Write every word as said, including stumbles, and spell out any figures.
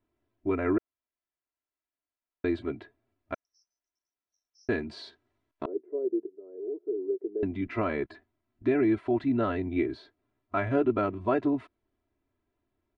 When I read basement, I sense. I tried it and I also recommend you try it. Derrier forty-nine years. I heard about Vital